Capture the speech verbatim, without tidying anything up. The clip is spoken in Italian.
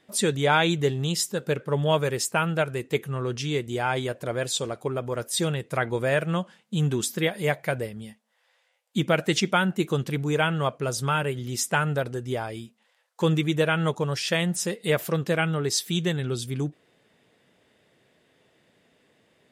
di A I del N I S T per promuovere standard e tecnologie di A I attraverso la collaborazione tra governo, industria e accademie. I partecipanti contribuiranno a plasmare gli standard di A I, condivideranno conoscenze e affronteranno le sfide nello sviluppo